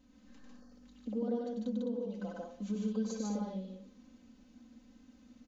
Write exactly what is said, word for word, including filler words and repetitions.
город Дубровников в Югославии.